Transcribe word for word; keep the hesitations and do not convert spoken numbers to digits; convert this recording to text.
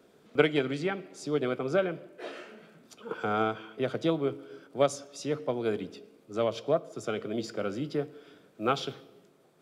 Дорогие друзья, сегодня в этом зале э, я хотел бы вас всех поблагодарить за ваш вклад в социально-экономическое развитие наших